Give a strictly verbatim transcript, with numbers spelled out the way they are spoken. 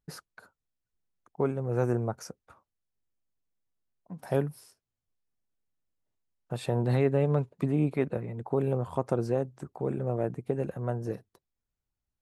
ريسك، كل ما زاد المكسب. حلو. عشان ده هي دايما بتيجي كده، يعني كل ما الخطر زاد كل ما بعد كده الأمان زاد.